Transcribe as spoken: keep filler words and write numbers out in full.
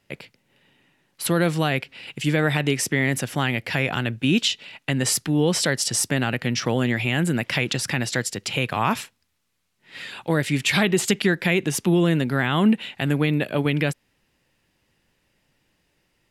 like, sort of like if you've ever had the experience of flying a kite on a beach and the spool starts to spin out of control in your hands and the kite just kind of starts to take off. Or if you've tried to stick your kite, the spool in the ground and the wind, a wind gust